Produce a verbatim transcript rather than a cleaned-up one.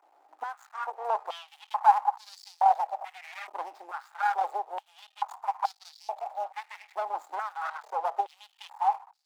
Todos ficaram com uma coisa. Eu estava procurando essa imagem aqui para dirigir para a gente mostrar, mas eu vou explicar para a gente enquanto a gente vai mostrando o seu atendimento pessoal.